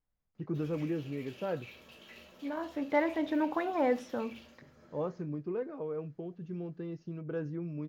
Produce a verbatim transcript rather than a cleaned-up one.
Pico das Agulhas Negras, sabe? Nossa, interessante, eu não conheço. Nossa, é muito legal. É um ponto de montanha assim no Brasil muito